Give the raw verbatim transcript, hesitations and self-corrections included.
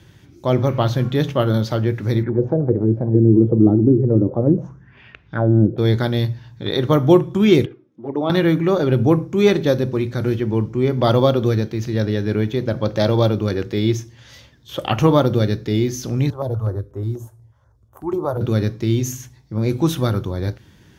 Call for percent test subject verification ভেরিফিকেশানের জন্য এগুলো সব লাগবে বিভিন্ন ডকুমেন্টস। তো এখানে এরপর বোর্ড টু এর বোর্ড ওয়ানের ওইগুলো, এবারে বোর্ড টু এর যাদের পরীক্ষা রয়েছে বোর্ড টু এ বারো বারো দু হাজার তেইশে যাদের যাদের রয়েছে, তারপর তেরো বারো দু হাজার তেইশ, আঠেরো বারো দু হাজার তেইশ, উনিশ বারো দু হাজার তেইশ, কুড়ি বারো দু হাজার তেইশ এবং একুশ বারো দু হাজার